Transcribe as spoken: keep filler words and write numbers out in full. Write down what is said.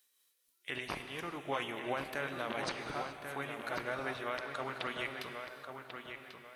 El ingeniero uruguayo Walter Lavalleja fue el encargado de llevar a cabo el proyecto.